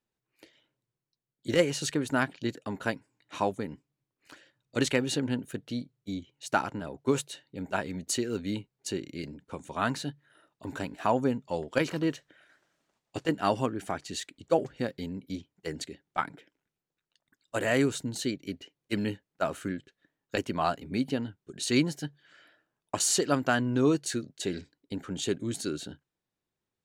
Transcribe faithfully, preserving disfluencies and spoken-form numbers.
I dag så skal vi snakke lidt omkring havvind. Og det skal vi simpelthen, fordi i starten af august, jamen der inviterede vi til en konference omkring havvind og realkredit, og den afholdt vi faktisk i går herinde i Danske Bank. Og det er jo sådan set et emne, der har fyldt rigtig meget i medierne på det seneste, og selvom der er noget tid til en potentiel udstedelse,